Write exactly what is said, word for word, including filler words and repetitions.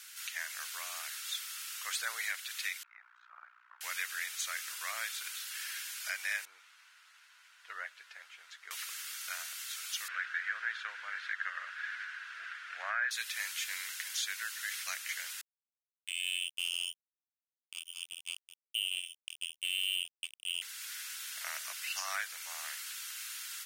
can arise. Of course, then we have to take insight, or whatever insight arises, and then direct attention skillfully with that. So it's sort of like the Yoniso Manasikara, wise attention, considered reflection. Uh, apply the mind